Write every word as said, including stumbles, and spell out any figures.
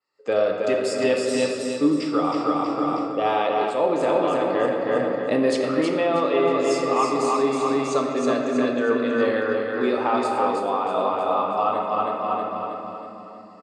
the Dips Dips Dips food truck that is always out there. And this cream ale is obviously something that's in their, in their wheelhouse for a while.